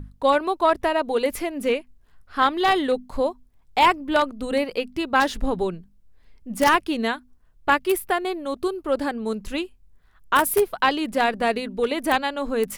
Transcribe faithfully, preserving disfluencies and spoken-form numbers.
কর্মকর্তারা বলেছেন যে হামলার লক্ষ্য এক ব্লক দূরের একটি বাসভবন, যা কিনা পাকিস্তানের নতুন প্রধানমন্ত্রী আসিফ আলি জারদারির বলে জানানো হয়েছে।